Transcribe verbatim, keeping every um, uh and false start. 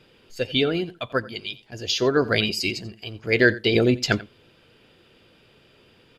Sahelian Upper Guinea has a shorter rainy season and greater daily temp.